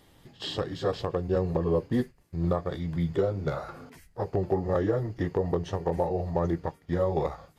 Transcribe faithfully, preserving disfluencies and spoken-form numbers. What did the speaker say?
sa isa sa kanyang malalapit na kaibigan na. Patungkol nga yan kay pambansang kamao Manny Pacquiao.